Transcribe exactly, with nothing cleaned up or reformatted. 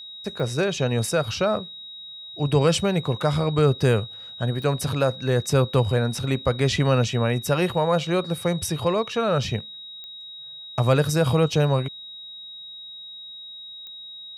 העסק הזה שאני עושה עכשיו, הוא דורש ממני כל כך הרבה יותר. אני פתאום צריך לייצר תוכן, אני צריך להיפגש עם אנשים, אני צריך ממש להיות לפעמים פסיכולוג של אנשים. אבל איך זה יכול להיות שאני מרגיש?